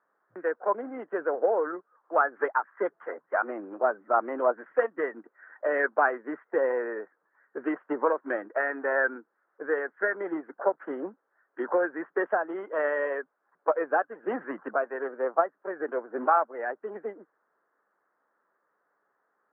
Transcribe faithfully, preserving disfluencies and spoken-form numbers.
The community as a whole was uh, affected. I mean, was I mean was saddened uh, by this uh, this development, and um, the family is coping because, especially uh, that visit by the, the Vice President of Zimbabwe, I think the